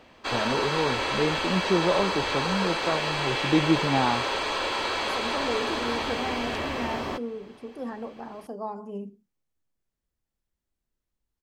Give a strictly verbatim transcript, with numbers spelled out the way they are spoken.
Hà Nội thôi, nên cũng chưa rõ cuộc sống ở trong Hồ Chí Minh như thế nào. Sống trong đấy thì thường ngày nói chung là từ chú từ Hà Nội vào Sài Gòn thì